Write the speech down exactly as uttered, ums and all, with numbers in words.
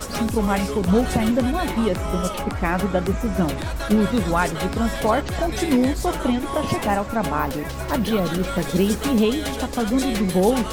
A Infromar informou que ainda não havia sido notificado da decisão e os usuários de transporte continuam sofrendo para chegar ao trabalho. A diarista Grace Reis está fazendo do bolso